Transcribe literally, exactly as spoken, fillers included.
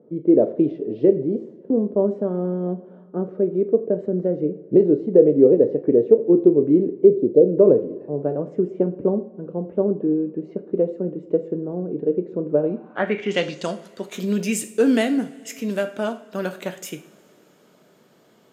faciliter la friche G E L dix. On pense à un, un foyer pour personnes âgées. Mais aussi d'améliorer la circulation automobile et piétonne dans la ville. On va lancer aussi un plan, un grand plan de, de circulation et de stationnement et de réfection de voirie. Avec les habitants, pour qu'ils nous disent eux-mêmes ce qui ne va pas dans leur quartier.